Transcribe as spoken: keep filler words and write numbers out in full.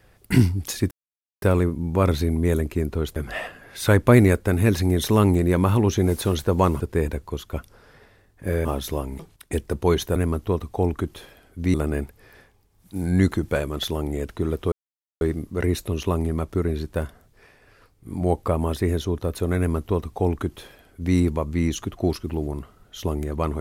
Sitä oli varsin mielenkiintoista. Sai painia tämän Helsingin slangin ja mä halusin, että se on sitä vanhaa tehdä, koska äh, slangi, että poistaa enemmän tuolta kolmekymmentäviiläinen nykypäivän slangi, että kyllä toi Riston slangi, mä pyrin sitä muokkaamaan siihen suuntaan, että se on enemmän tuolta kolmekymmentä viisikymmentä kuusikymmentäluvun slangia vanhoja.